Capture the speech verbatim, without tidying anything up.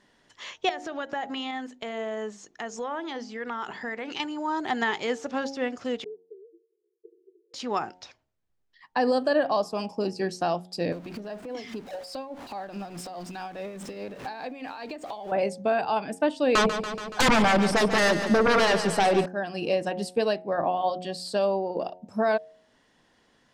Yeah, so what that means is as long as you're not hurting anyone, and that is supposed to include what you want. I love that it also includes yourself too, because I feel like people are so hard on themselves nowadays, dude. I mean, I guess always, but um, especially, I don't know, just like the, the way that society currently is, I just feel like we're all just so proud